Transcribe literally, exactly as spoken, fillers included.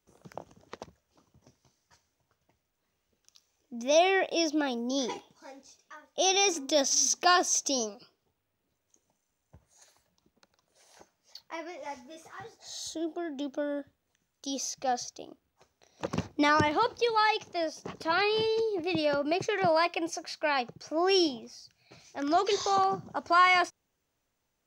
There is my knee. It is disgusting. I went like this. I was super duper disgusting. Now, I hope you like this tiny video. Make sure to like and subscribe, please. And Logan Paul, apply us.